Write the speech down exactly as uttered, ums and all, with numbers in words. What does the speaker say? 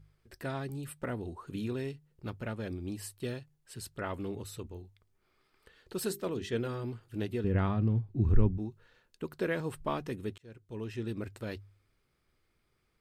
Setkání v pravou chvíli, na pravém místě, se správnou osobou. To se stalo ženám v neděli ráno u hrobu, do kterého v pátek večer položili mrtvé.